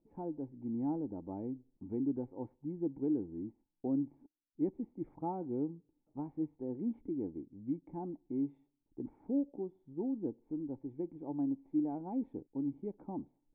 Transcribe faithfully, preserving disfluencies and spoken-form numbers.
ist halt das Geniale dabei, wenn du das aus dieser Brille siehst. Und jetzt ist die Frage, was ist der richtige Weg? Wie kann ich den Fokus so setzen, dass ich wirklich auch meine Ziele erreiche? Und hier kommt's.